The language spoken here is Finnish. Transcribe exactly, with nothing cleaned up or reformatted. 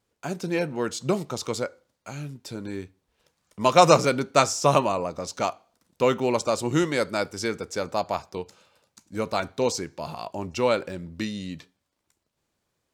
Anthony Edwards, donkasko se Anthony... Mä katson sen nyt tässä samalla, koska toi kuulostaa, sun hymiöt näytti siltä, että siellä tapahtuu jotain tosi pahaa. On Joel Embiid.